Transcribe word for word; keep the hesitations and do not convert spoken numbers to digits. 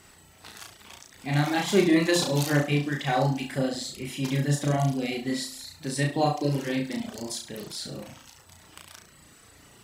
And I'm actually doing this over a paper towel because if you do this the wrong way, this the Ziploc will rip and it will spill, so